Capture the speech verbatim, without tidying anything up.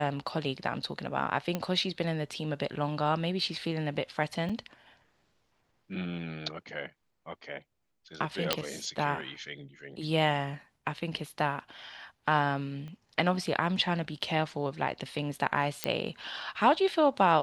um, colleague that I'm talking about. I think because she's been in the team a bit longer, maybe she's feeling a bit threatened. Mm, okay, okay. So it's a I bit think of an it's that. insecurity thing, you think? Yeah, I think it's that. Um, and obviously, I'm trying to be careful with like the things that I say. How do you feel about